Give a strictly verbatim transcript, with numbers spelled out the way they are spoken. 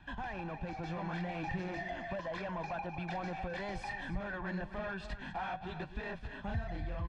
I ain't no papers on my name, pig, but I am about to be wanted for this. Murder in the first, I plead the fifth. Another young